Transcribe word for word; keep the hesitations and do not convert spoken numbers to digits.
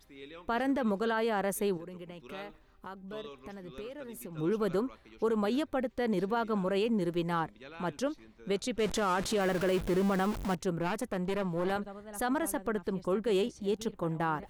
பரந்த முகலாய அரசை ஒருங்கிணைக்க அக்பர் தனது பேரரசு முழுவதும் ஒரு மையப்படுத்த நிர்வாக முறையை நிறுவினார் மற்றும் வெற்றி பெற்ற ஆட்சியாளர்களை திருமணம் மற்றும் ராஜதந்திரம் மூலம் சமரசப்படுத்தும் கொள்கையை ஏற்றுக்கொண்டார்.